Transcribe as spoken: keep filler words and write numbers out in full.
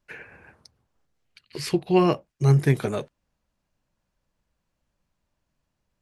そこは何点かな。